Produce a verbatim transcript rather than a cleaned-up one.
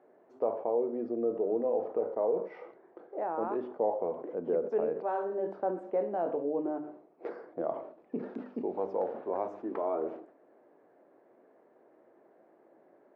Ist da faul wie so eine Drohne auf der Couch. Ja. Und ich koche in der Zeit. Ich bin quasi eine Transgender-Drohne. Ja, so pass auf, du hast die Wahl.